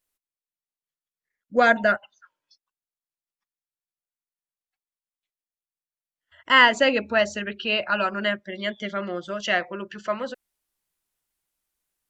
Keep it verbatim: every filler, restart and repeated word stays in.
Guarda, eh, sai che può essere perché allora non è per niente famoso, cioè quello più famoso